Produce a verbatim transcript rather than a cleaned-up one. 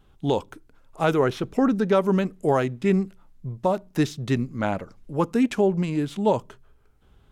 Look, either I supported the government or I didn't, but this didn't matter. What they told me is, look,